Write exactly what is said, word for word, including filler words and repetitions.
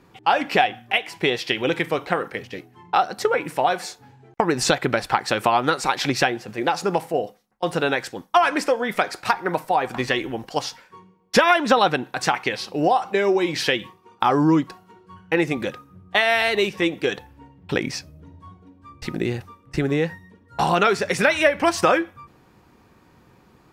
Okay, ex-P S G. We're looking for current P S G. Uh, two eighty-fives. Probably the second best pack so far, and that's actually saying something. That's number four. On to the next one. All right, Mister Reflex, pack number five of these eighty-one plus. Times eleven attackers. What do we see? All right. Anything good? Anything good? Please. Team of the year. Team of the year. Oh, no, it's, it's an eighty-eight plus, though.